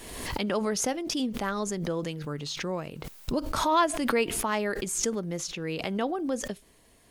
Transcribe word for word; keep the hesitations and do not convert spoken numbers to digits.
and over seventeen thousand buildings were destroyed. What caused the Great Fire is still a mystery, and no one was